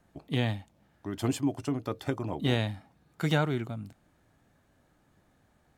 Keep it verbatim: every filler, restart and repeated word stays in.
예. 그리고 점심 먹고 좀 이따 퇴근하고. 예. 그게 하루 일과입니다.